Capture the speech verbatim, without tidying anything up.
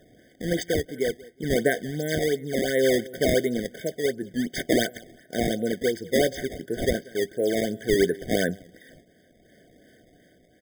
And they start to get, you know, that mild, mild clouding in a couple of the deep spots um, when it goes above sixty percent for a prolonged period of time.